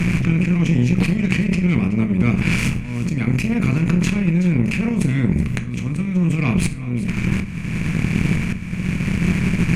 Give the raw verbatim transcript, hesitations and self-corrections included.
케이티를 만납니다. 어, 지금 양 팀의 가장 큰 차이는 캐롯은 전성희 선수를 앞세운